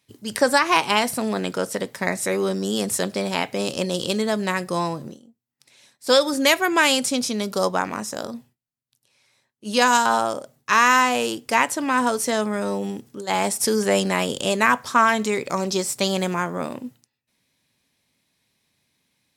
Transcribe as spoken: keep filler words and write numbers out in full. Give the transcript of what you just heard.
because I had asked someone to go to the concert with me and something happened and they ended up not going with me. So it was never my intention to go by myself. Y'all, I got to my hotel room last Tuesday night and I pondered on just staying in my room.